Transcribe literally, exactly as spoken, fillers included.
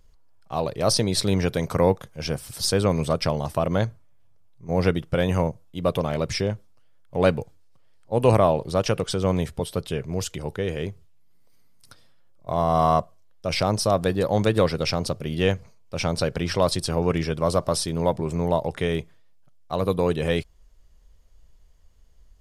Ale ja si myslím, že ten krok, že v sezónu začal na farme, môže byť preňho iba to najlepšie, lebo odohral začiatok sezóny v podstate mužský hokej, hej. A tá šanca, vedel, on vedel, že tá šanca príde, tá šanca aj prišla, síce hovorí, že dva zápasy nula plus nula, ok, ale to dojde, hej.